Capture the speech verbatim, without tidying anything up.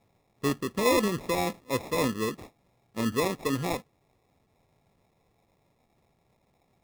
He prepared himself a sandwich and drank some hot